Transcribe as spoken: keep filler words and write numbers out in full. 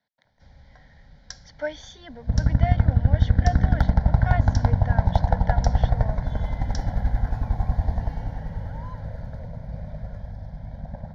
Спасибо, благодарю. Можешь продолжить. Показывай там, что там ушло.